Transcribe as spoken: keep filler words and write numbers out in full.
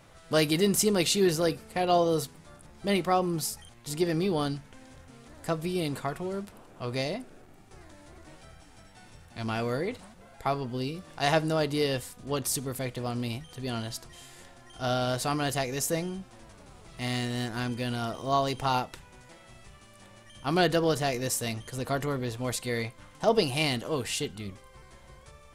Like, it didn't seem like she was, like, had all those many problems just giving me one. Cubby and Cartorb? Okay. Am I worried? Probably. I have no idea if what's super effective on me, to be honest. Uh, so I'm gonna attack this thing. And then I'm gonna Lollipop. I'm gonna double attack this thing, because the Cartorb is more scary. Helping Hand. Oh shit, dude.